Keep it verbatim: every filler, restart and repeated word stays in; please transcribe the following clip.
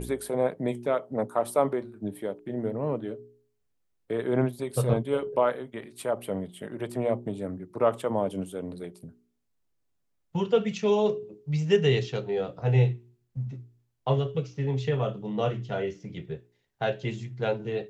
önümüzdeki sene miktar yani kaçtan belirlediğin fiyat bilmiyorum ama diyor. E, önümüzdeki Aha. sene diyor bay, şey yapacağım geçiyor. Üretim yapmayacağım diyor. Bırakacağım ağacın üzerinde zeytini. Burada birçoğu bizde de yaşanıyor. Hani anlatmak istediğim şey vardı. Bunlar hikayesi gibi. Herkes yüklendi.